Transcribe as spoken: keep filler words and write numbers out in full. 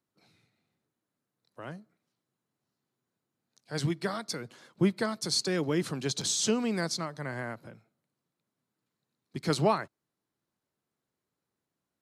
Right? Guys, we've got to, we've got to stay away from just assuming that's not going to happen. Because why?